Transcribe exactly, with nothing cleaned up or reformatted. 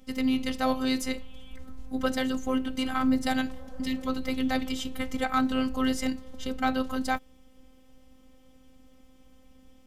যেতে নির্দেশ দেওয়া হয়েছে। উপাচার্য ফরিদুদ্দিন আহমেদ জানান, যে পদত্যাগের দাবিতে শিক্ষার্থীরা আন্দোলন করেছেন সে প্রাধ্যক্ষ